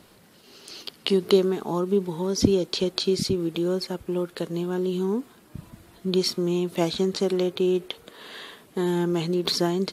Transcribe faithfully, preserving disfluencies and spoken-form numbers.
क्योंकि मैं और भी बहुत सी अच्छी अच्छी सी वीडियोस अपलोड करने वाली हूँ, जिसमें फैशन से रिलेटेड, मेहंदी डिज़ाइन